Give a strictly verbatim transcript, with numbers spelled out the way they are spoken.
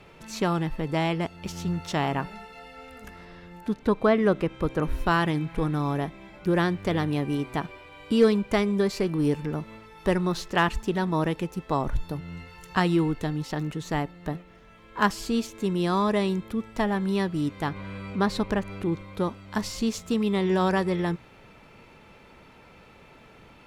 fedele e sincera. Tutto quello che potrò fare in tuo onore durante la mia vita, io intendo eseguirlo per mostrarti l'amore che ti porto. Aiutami, San Giuseppe, assistimi ora in tutta la mia vita, ma soprattutto assistimi nell'ora della